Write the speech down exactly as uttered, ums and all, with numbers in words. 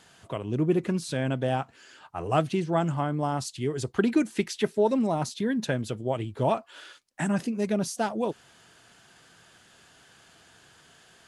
I've got a little bit of concern about. I loved his run home last year. It was a pretty good fixture for them last year in terms of what he got. And I think they're going to start well.